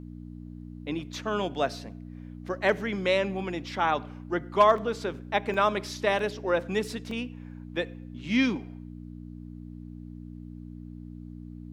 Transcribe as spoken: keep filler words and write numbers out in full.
an eternal blessing for every man, woman, and child, regardless of economic status or ethnicity, that you